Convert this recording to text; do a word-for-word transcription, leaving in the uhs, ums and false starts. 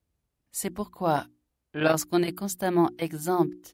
C'est pourquoi, lorsqu'on est constamment exempt